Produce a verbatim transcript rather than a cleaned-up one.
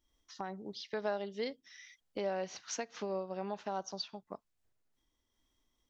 enfin, ou qui peuvent arriver. Et euh, c'est pour ça qu'il faut vraiment faire attention, quoi.